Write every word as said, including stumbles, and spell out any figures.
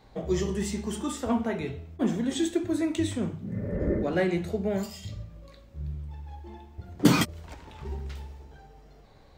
Aujourd'hui c'est couscous, ferme ta gueule. Je voulais juste te poser une question. Wallah, il est trop bon, hein.